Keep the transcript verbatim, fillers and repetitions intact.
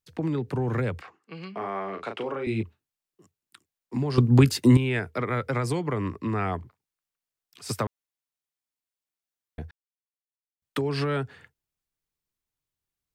вспомнил про рэп, угу. а, который может быть не р- разобран на составляющие. Тоже